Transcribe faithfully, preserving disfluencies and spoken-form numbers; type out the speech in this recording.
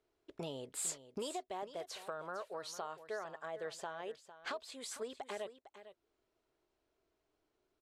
Needs. Need a bed that's firmer or softer on either side? Helps you sleep at a